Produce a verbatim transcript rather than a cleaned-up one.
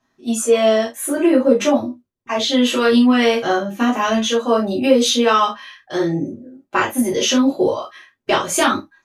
一些思虑会重，还是说因为嗯、呃、发达了之后，你越是要嗯把自己的生活表象